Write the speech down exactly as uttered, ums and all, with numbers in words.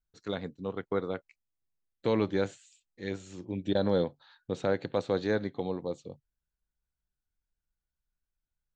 es que la gente no recuerda que todos los días es un día nuevo. No sabe qué pasó ayer ni cómo lo pasó.